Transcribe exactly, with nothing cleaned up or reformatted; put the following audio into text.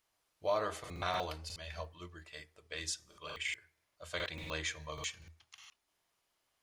Water from moulins may help lubricate the base of the glacier, affecting glacial motion.